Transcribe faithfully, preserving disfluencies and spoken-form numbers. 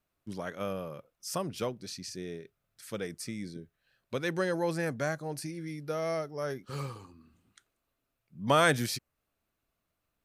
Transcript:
was like, uh, some joke that she said for their teaser. But they bringing Roseanne back on T V, dog. Like, mind you, she